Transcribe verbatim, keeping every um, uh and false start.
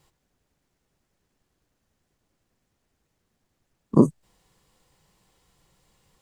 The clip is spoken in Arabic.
م.